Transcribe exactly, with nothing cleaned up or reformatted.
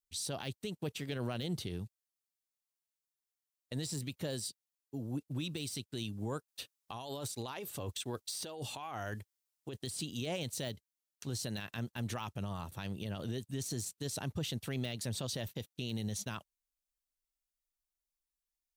So I think what you're going to run into, and this is because we, we basically worked, all us live folks worked so hard with the C E A and said, listen, I'm I'm dropping off. I'm, you know, this, this is this, I'm pushing three megs. I'm supposed to have fifteen and it's not.